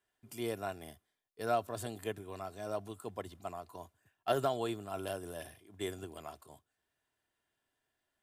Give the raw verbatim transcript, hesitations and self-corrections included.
வீட்லேயே நான் ஏதாவது பிரசங்க கேட்டுக்குவேனாக்கும், ஏதாவது புக்கை படிச்சுப்பேனாக்கும், அதுதான் ஓய்வு நாளில் அதில் இப்படி இருந்துக்குவேனாக்கும்.